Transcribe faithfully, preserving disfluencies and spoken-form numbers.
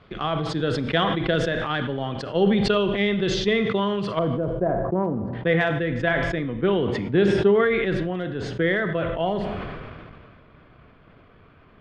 obviously doesn't count because that eye belonged to Obito, and the Shin clones are just that, clones. They have the exact same ability. This story is one of despair, but also